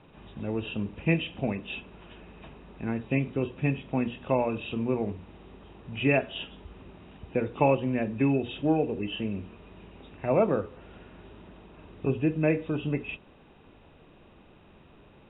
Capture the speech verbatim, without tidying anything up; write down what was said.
And there was some pinch points, and I think those pinch points caused some little jets that are causing that dual swirl that we've seen. However, those did make for some